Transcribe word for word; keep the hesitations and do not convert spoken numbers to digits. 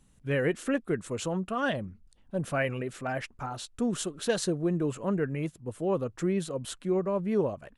There it flickered for some time, and finally flashed past two successive windows underneath before the trees obscured our view of it.